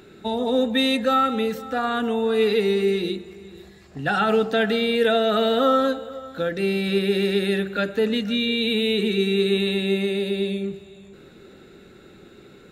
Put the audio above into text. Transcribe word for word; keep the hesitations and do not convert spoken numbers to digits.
بیگامستانوی لارو تډیر کډیر قتل دی